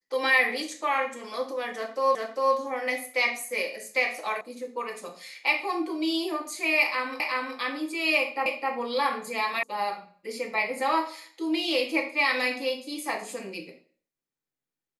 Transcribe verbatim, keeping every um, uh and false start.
তোমার রিচ করার জন্য তোমার যত যত ধরনের স্টেপস স্টেপস আর কিছু করেছো, এখন তুমি হচ্ছে আমি যে একটা একটা বললাম যে আমার দেশের বাইরে যাওয়া, তুমি এই ক্ষেত্রে আমাকে কি সাজেশন দিবে?